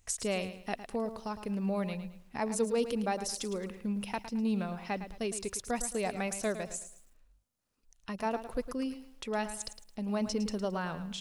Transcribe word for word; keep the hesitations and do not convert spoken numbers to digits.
Next day, at four o'clock in the morning, I was awakened by the steward whom Captain Nemo had placed expressly at my service. I got up quickly, dressed, and went into the lounge.